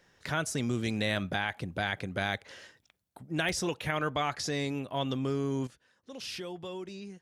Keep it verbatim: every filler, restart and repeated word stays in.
constantly moving Nam back and back and back. Nice little counterboxing on the move. A little showboaty